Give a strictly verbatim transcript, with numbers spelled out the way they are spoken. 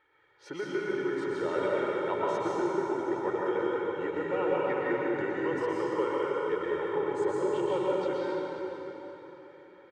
சில நம்ம படத்துல என்னதான் சொன்னப்ப எனக்கு ரொம்ப சந்தோஷமா இருந்துச்சு.